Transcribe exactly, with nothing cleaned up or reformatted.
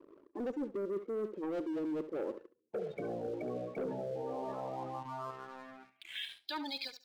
And this is B B C Caribbean Report. Dominica's